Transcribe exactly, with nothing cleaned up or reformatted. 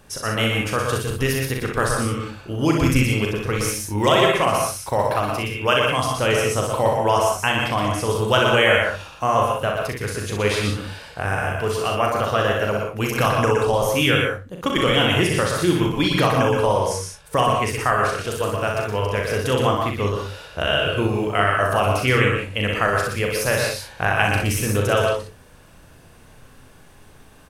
are naming churches, but this particular person would be dealing with the priests right across Cork County, right across the diocese of Cork, Ross and Clyne, so we're well aware of that particular situation. Uh, but I wanted to highlight that we've got no calls here. It could be going on in his church too, but we got no calls from his parish. I just wanted that to go out there because I don't want people uh, who are, are volunteering in a parish to be upset uh, and to be singled out.